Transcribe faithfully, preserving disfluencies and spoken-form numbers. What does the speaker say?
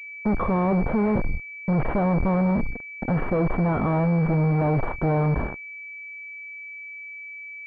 I crawled to it and fell upon it, I folded my arms and lay still.